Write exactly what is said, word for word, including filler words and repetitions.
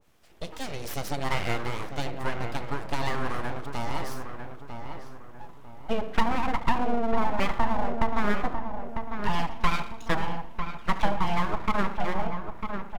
¿Y qué dice, señora Gómez, de informe que busca elaboraron ustedes? Informe en un momento de trabajo. Exacto. ochenta y dos observaciones.